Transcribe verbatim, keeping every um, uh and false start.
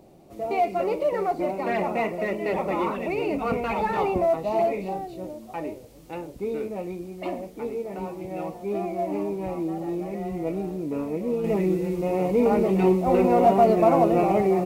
Stefani, tu non mi cercare. Aspetta, aspetta, aspetta. Allez, un, deux. Non ho pas de parole.